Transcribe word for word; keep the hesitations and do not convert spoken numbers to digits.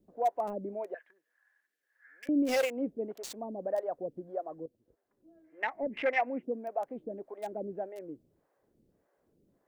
kuwapa ahadi moja tu. Mimi heri nife nikisimama badala ya kuwapigia magoti. Na option ya mwisho mmebakisha ni kuniangamiza mimi.